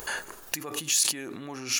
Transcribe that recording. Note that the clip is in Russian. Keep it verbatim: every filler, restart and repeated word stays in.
ты фактически можешь